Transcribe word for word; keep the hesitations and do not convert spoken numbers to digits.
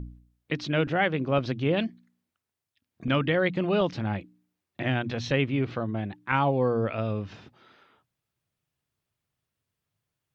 It's no driving gloves again. No Derek and Will tonight. And to save you from an hour of